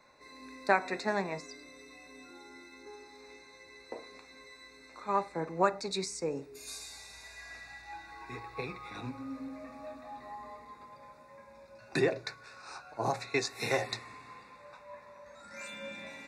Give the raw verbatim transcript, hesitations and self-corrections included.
Doctor Tillinghast. Crawford, what did you see? It ate him. Bit off his head.